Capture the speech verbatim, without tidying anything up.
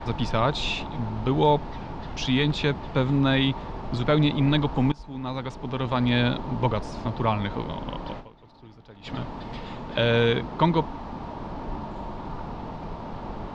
zapisać, było przyjęcie pewnej zupełnie innego pomysłu na zagospodarowanie bogactw naturalnych, od których zaczęliśmy. Kongo